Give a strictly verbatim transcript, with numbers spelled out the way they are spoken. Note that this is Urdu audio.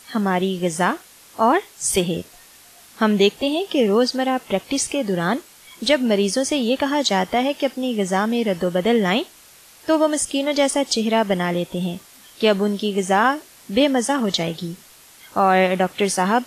ہماری غذا اور صحت۔ ہم دیکھتے ہیں کہ روزمرہ پریکٹس کے دوران جب مریضوں سے یہ کہا جاتا ہے کہ اپنی غذا میں رد و بدل لائیں تو وہ مسکینوں جیسا چہرہ بنا لیتے ہیں کہ اب ان کی غذا بے مزہ ہو جائے گی، اور ڈاکٹر صاحب